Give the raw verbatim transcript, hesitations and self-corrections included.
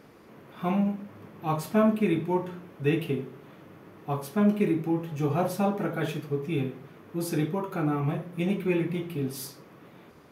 हम ऑक्सफैम की रिपोर्ट देखें, ऑक्सफैम की रिपोर्ट जो हर साल प्रकाशित होती है, उस रिपोर्ट का नाम है इनइक्वालिटी किल्स।